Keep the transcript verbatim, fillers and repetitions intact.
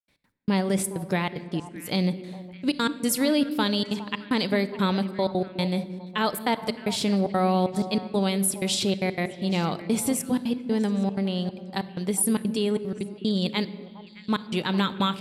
my list of gratitudes. And to be honest, it's really funny. I find it very comical when outside of the Christian world, influencers share, you know, this is what I do in the morning. Um, this is my daily routine. And mind you, I'm not mocking